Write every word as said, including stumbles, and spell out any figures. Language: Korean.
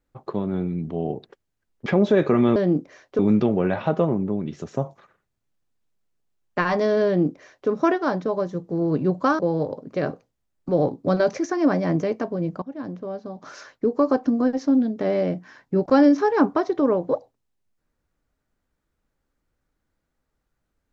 그거는 뭐 평소에 그러면 나는 좀, 운동 원래 하던 운동은 있었어? 나는 좀 허리가 안 좋아가지고 요가 뭐 이제 뭐 워낙 책상에 많이 앉아 있다 보니까 허리 안 좋아서 요가 같은 거 했었는데 요가는 살이 안 빠지더라고.